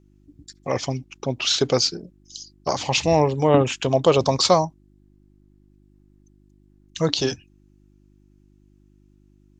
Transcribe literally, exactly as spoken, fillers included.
À la fin, quand tout s'est passé. Bah, franchement, moi, je te mens pas, j'attends que ça, hein. Ok.